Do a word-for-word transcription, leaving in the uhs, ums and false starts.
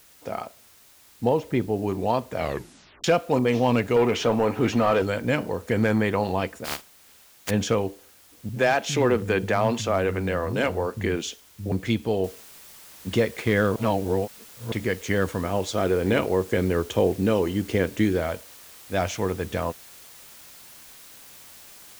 that. Most people would want that, except when they want to go to someone who's not in that network, and then they don't like that. And so that's sort of the downside of a narrow network, is when people get care, no, to get care from outside of the network, and they're told, no, you can't do that. That's sort of the downside.